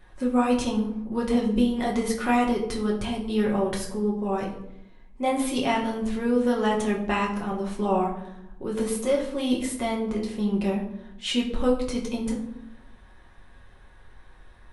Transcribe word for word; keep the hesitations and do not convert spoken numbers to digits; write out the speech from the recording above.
The writing would have been a discredit to a ten-year-old schoolboy. Nancy Ellen threw the letter back on the floor. With a stiffly extended finger, she poked it into